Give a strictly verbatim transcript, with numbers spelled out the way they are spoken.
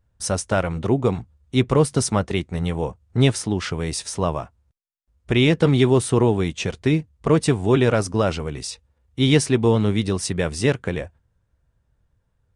со старым другом и просто смотреть на него, не вслушиваясь в слова. При этом его суровые черты против воли разглаживались, и если бы он увидел себя в зеркале,